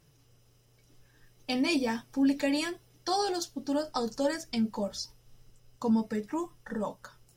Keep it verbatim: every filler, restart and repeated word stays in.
En ella publicarían todos los futuros autores en corso, como Petru Roca.